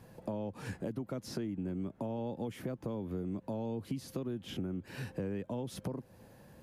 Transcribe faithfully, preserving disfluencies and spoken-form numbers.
o edukacyjnym, o oświatowym, o historycznym, o sportowym,